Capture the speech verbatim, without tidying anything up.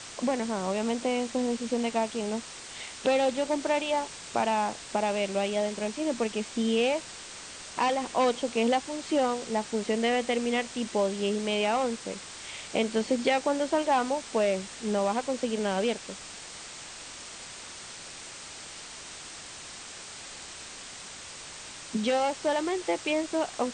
Bueno, ajá, obviamente eso es decisión de cada quien, ¿no? Pero yo compraría para, para verlo ahí adentro del cine, porque si es a las ocho que es la función, la función debe terminar tipo diez y media, once. Entonces ya cuando salgamos, pues no vas a conseguir nada abierto. Yo solamente pienso, o